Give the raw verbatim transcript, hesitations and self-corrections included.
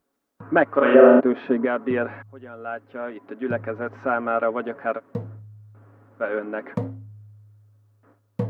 Mekkora jelentőséggel bír, hogyan látja itt a gyülekezet számára, vagy akár be önnek?